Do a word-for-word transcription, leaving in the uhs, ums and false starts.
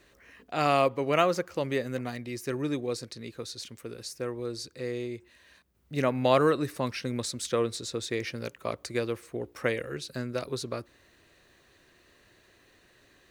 Uh, but when I was at Columbia in the nineties, there really wasn't an ecosystem for this. There was a, you know, moderately functioning Muslim Students Association that got together for prayers, and that was about